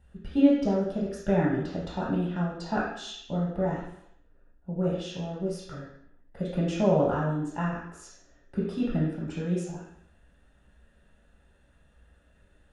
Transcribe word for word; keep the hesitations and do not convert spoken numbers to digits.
Repeated delicate experiment had taught me how a touch or a breath, a wish or a whisper, could control Alan's acts, could keep him from Teresa.